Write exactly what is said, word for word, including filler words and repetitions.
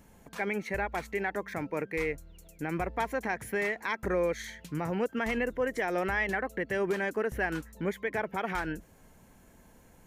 Upcoming সেরা পাঁচটি নাটক সম্পর্কে। নাম্বার পাঁচে থাকছে আক্রোশ। মাহমুদ মাহিনের পরিচালনায় নাটকটিতে অভিনয় করেছেন মুশফিকার ফারহান।